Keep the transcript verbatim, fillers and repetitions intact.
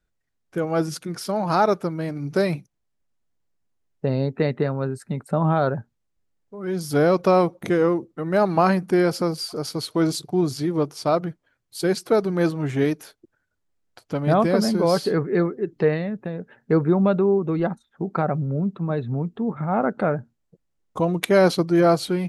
Tem umas skins que são raras também, não tem? Tem, tem, tem umas skins que são raras. Pois é, eu, tava, que eu, eu me amarro em ter essas, essas coisas exclusivas, sabe? Não sei se tu é do mesmo jeito. Tu também Não, tem também gosto. esses. Eu, eu, eu tenho, tenho. Eu vi uma do, do Yasuo, cara, muito, mas muito rara, cara. Como que é essa do Yasuo aí?